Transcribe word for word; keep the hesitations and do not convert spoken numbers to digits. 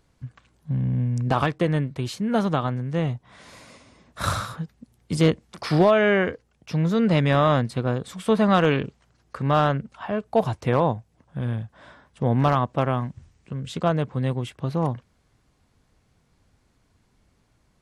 음, 나갈 때는 되게 신나서 나갔는데 하, 이제 구월 중순 되면 제가 숙소 생활을 그만할 것 같아요. 예, 좀 엄마랑 아빠랑 좀 시간을 보내고 싶어서